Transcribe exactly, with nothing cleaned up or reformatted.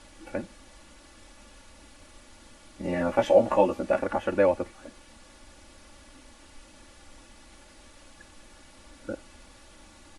فاهم؟ يعني ما فيهاش عمق خالص، انت اخرك عشر دقايق وهتطلع يعني.